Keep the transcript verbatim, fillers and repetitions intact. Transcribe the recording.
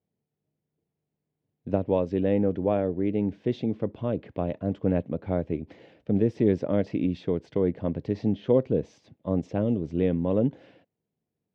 That was Elaine O'Dwyer reading Fishing for Pike by Antoinette McCarthy. From this year's R T E Short Story Competition, shortlist on sound was Liam Mullen.